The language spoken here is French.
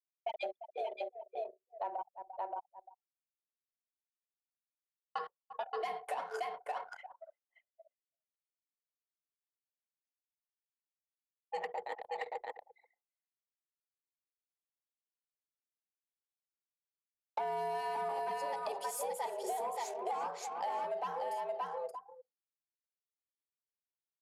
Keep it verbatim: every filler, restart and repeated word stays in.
D'accord, d'accord. Heu, épicé, ça me dérange pas, heu, mais par contre mais par contre